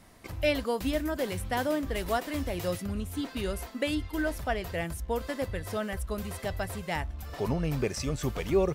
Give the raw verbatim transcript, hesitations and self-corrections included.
El gobierno del estado entregó a treinta y dos municipios vehículos para el transporte de personas con discapacidad. Con una inversión superior